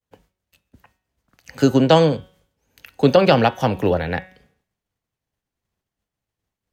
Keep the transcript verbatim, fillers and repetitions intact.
คือคุณต้องคุณต้องยอมรับความกลัวนั้นนะ